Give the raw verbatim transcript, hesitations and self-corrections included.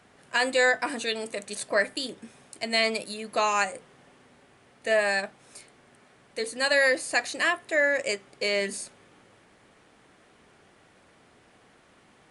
under one hundred fifty square feet. And then you got the, there's another section after, it is